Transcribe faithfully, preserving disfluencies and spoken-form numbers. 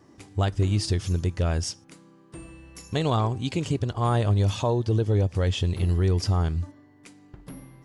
like they're used to from the big guys. Meanwhile, you can keep an eye on your whole delivery operation in real time.